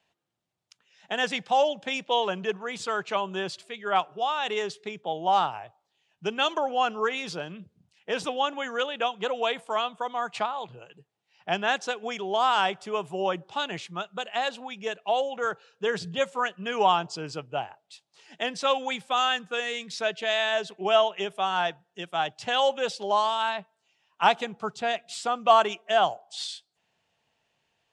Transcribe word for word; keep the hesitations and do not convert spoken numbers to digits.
And as he polled people and did research on this to figure out why it is people lie, the number one reason is the one we really don't get away from from our childhood. And that's that we lie to avoid punishment. But as we get older, there's different nuances of that. And so we find things such as, well, if I, if I tell this lie, I can protect somebody else